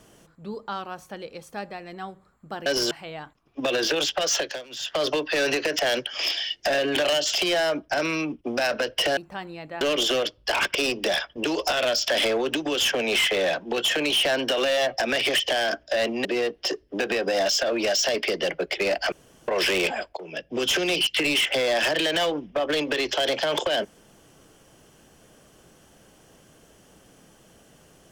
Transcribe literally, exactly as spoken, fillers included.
دوو ئاڕاستە لە ئێستادا لەناو بەڕێوە هەیە. بەڵێ زۆر سپاس دەکەم، سپاس بۆ پەیوەندیەکەتان. لە ڕاستیە ئەم بابەتە زۆر زۆر تعقیدە. دوو ئاڕاستە هەیە و دوو بۆ چۆنیش هەیە. بۆ چۆنیشیان دەڵێ ئەمە هێشتا نبێت ببێ بە یاسا و یاسای پێدەر بکرێ ئەم پرۆژەی حکوومەت. بۆ چۆنێکی تریش هەیە هەر لەناو با بڵێن بەریتانیەکان خۆیان